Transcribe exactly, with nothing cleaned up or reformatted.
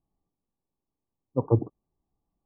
ปก